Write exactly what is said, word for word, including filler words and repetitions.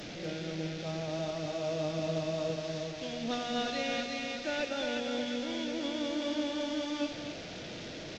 तुम्हारे करम